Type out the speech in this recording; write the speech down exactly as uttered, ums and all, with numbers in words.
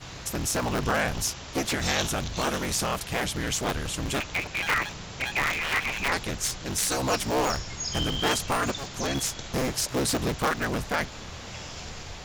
than similar brands. Get your hands on buttery soft cashmere sweaters from just jackets and so much more. And the best part about Quince, they exclusively partner with factories